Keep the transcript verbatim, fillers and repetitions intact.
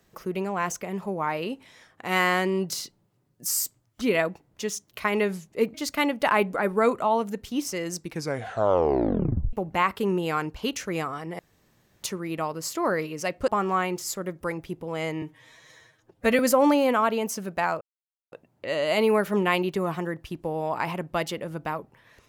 including Alaska and Hawaii. And, you know, just kind of, it just kind of, I, I wrote all of the pieces because I had people backing me on Patreon to read all the stories. I put online to sort of bring people in, but it was only an audience of about uh, anywhere from ninety to one hundred people. I had a budget of about